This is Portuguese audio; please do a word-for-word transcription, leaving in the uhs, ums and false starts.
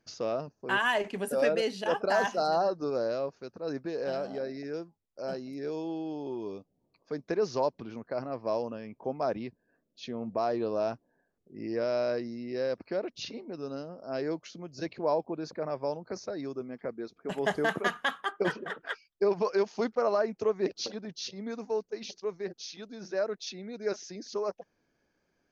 Só foi, ah, é que você foi beijar atrasado, tarde, né? É, eu fui atrasado. E, ah. e aí, aí eu... Foi em Teresópolis, no carnaval, né? Em Comari. Tinha um baile lá. E aí, é porque eu era tímido, né? Aí eu costumo dizer que o álcool desse carnaval nunca saiu da minha cabeça, porque eu voltei pra... eu, eu, eu fui para lá introvertido e tímido, voltei extrovertido e zero tímido, e assim sou até